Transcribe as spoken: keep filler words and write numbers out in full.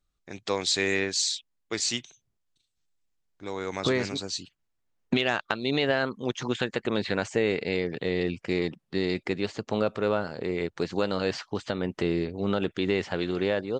Entonces, pues sí, lo veo más o Pues menos así. mira, a mí me da mucho gusto ahorita que mencionaste el, el que, de que Dios te ponga a prueba, eh, pues bueno, es justamente uno le pide sabiduría a Dios